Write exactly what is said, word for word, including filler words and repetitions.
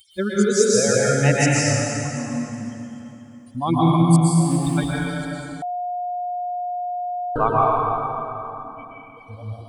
There exists there immense mongoose, tigers,